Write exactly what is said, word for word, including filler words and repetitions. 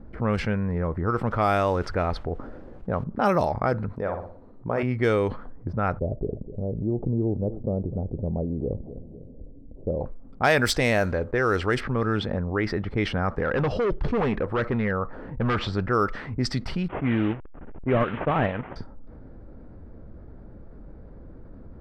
promotion. You know, if you heard it from Kyle, it's gospel. You know, not at all. I, you know, my ego is not that big. Right? Evel Knievel next front does not become my ego. So I understand that there is race promoters and race education out there, and the whole point of Wrecking-Air and Merchants of Dirt is to teach you the art and science